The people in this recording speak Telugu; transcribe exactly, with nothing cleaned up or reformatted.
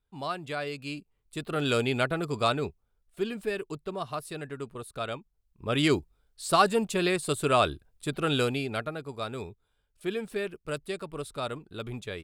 మాన్ జాయేగి చిత్రంలోని నటనకు గాను ఫిలింఫేర్ ఉత్తమ హాస్యనటుడు పురస్కారం మరియు సాజన్ చలే ససురాల్ చిత్రంలోని నటనకు గాను ఫిలింఫేర్ ప్రత్యేక పురస్కారం లభించాయి.